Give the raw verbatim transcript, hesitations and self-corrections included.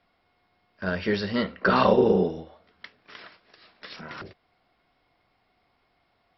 Uh, here's a hint. Go!